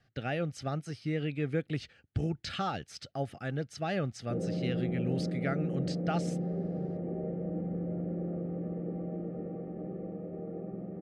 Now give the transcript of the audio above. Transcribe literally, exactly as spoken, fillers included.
dreiundzwanzigjährige wirklich brutalst auf eine zweiundzwanzigjährige losgegangen und das